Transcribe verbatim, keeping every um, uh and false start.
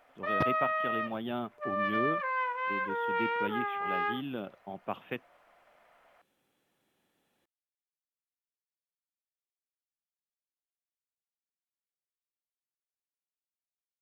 de répartir les moyens au mieux et de se déployer sur la ville en parfaite